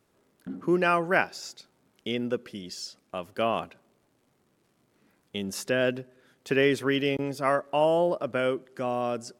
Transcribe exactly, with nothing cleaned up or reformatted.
who now rest in the peace of God. Instead, today's readings are all about God's